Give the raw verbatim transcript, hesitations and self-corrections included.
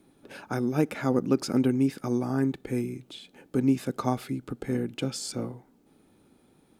I like how it looks underneath a lined page, beneath a coffee prepared just so.